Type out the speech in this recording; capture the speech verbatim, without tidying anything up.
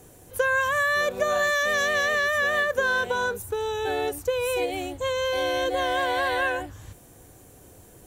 It's a rocket with the bombs bursting in air.